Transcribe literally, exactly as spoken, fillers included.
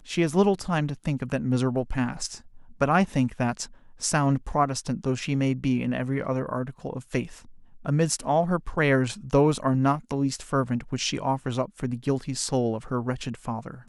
She has little time to think of that miserable past, but I think that, sound Protestant though she may be in every other article of faith, amidst all her prayers those are not the least fervent which she offers up for the guilty soul of her wretched father.